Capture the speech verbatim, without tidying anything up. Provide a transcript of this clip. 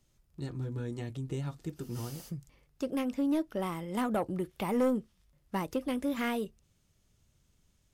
Dạ, mời mời nhà kinh tế học tiếp tục nói. Chức năng thứ nhất là lao động được trả lương. Và chức năng thứ hai